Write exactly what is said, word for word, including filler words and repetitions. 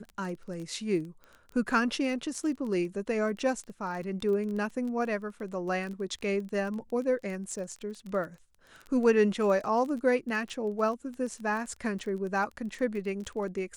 I place you, who conscientiously believe that they are justified in doing nothing whatever for the land which gave them or their ancestors birth, who would enjoy all the great natural wealth of this vast country without contributing toward the